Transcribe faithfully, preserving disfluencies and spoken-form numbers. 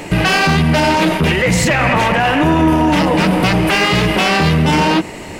Les serments d'amour